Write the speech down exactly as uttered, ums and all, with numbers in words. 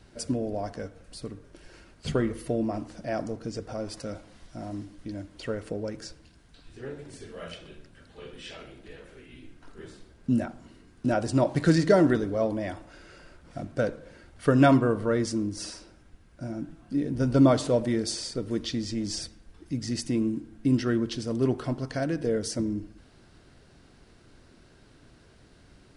It's more like a sort of three to four month outlook as opposed to, um, you know, three or four weeks. Is there any consideration to completely shutting him down for the year, Chris? No, no, there's not, because he's going really well now. Uh, but for a number of reasons, uh, the, the most obvious of which is his existing injury, which is a little complicated. There are some